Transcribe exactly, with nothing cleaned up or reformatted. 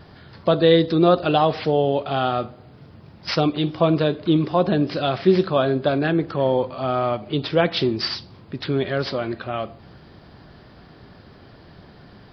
but they do not allow for uh, some important, important uh, physical and dynamical uh, interactions between aerosol and cloud.